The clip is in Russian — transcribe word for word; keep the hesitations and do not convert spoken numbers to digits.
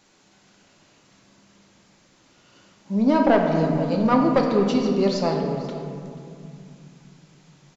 У меня проблема, я не могу подключить Сбер салют.